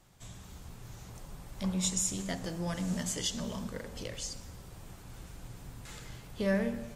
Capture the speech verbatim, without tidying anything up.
And you should see that the warning message no longer appears. Here,